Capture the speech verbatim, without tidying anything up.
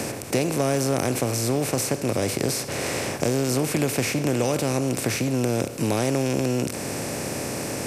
Denkweise einfach so facettenreich ist. Also so viele verschiedene Leute haben verschiedene Meinungen